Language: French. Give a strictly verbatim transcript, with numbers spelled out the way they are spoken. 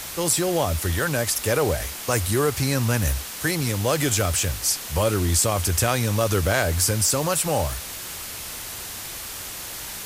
you'll want for your next getaway, like European linen, premium luggage options, buttery soft Italian leather bags, and so much more.